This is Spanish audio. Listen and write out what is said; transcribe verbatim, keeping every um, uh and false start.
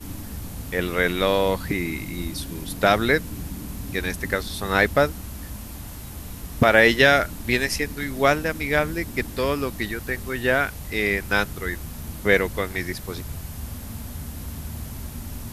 el reloj y, y sus tablets, que en este caso son iPad, para ella viene siendo igual de amigable que todo lo que yo tengo ya en Android, pero con mis dispositivos.